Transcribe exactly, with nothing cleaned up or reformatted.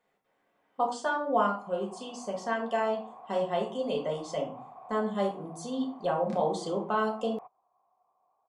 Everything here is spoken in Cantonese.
學生話佢知石山街係喺堅尼地城，但係唔知有冇小巴經。